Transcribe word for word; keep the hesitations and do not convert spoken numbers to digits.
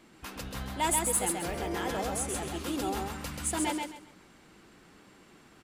Last December, nanalo si Aquilino sa Met